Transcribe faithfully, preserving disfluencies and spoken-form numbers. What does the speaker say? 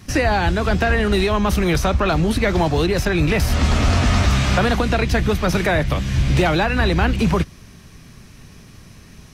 A no cantar en un idioma más universal para la música como podría ser el inglés. También nos cuenta Richard Cruz acerca de esto, de hablar en alemán y por qué